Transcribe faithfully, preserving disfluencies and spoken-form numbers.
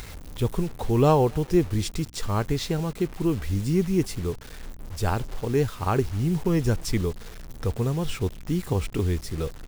যখন খোলা অটোতে বৃষ্টির ছাঁট এসে আমাকে পুরো ভিজিয়ে দিয়েছিল, যার ফলে হাড় হিম হয়ে যাচ্ছিল, তখন আমার সত্যিই কষ্ট হয়েছিল।